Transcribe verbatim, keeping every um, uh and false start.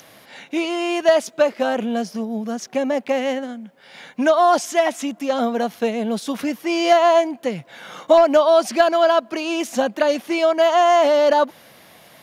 y despejar las dudas que me quedan. No sé si te abracé lo suficiente o nos ganó la prisa traicionera.